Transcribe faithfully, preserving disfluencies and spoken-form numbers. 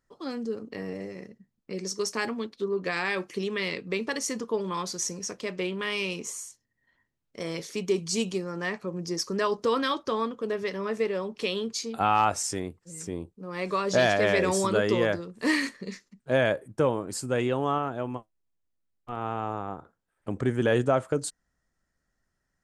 Quando é, eles gostaram muito do lugar, o clima é bem parecido com o nosso, assim, só que é bem mais é, fidedigno, né? Como diz. Quando é outono, é outono, quando é verão, é verão, quente. Ah, sim, sim. Não é igual a gente que é É, é, verão o isso ano daí é. todo. É, então, isso daí é uma, é uma, uma- é um privilégio da África do Sul.